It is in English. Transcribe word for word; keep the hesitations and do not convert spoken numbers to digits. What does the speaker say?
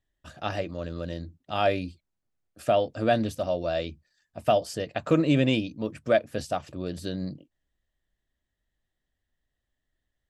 I hate morning running. I felt horrendous the whole way. I felt sick. I couldn't even eat much breakfast afterwards. And